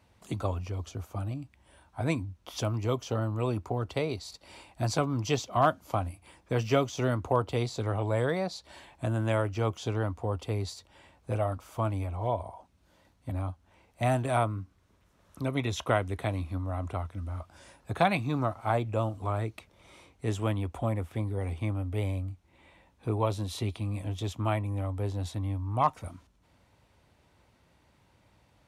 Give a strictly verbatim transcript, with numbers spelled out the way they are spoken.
I think all jokes are funny. I think some jokes are in really poor taste, and some of them just aren't funny. There's jokes that are in poor taste that are hilarious, and then there are jokes that are in poor taste that aren't funny at all, you know. And um, let me describe the kind of humor I'm talking about. The kind of humor I don't like is when you point a finger at a human being who wasn't seeking, it was just minding their own business, and you mock them.